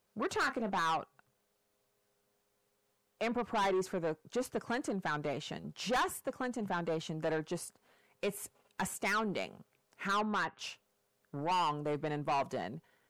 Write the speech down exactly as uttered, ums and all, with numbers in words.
we're talking about improprieties for the just the Clinton Foundation, just the Clinton Foundation that are just, it's astounding how much wrong they've been involved in.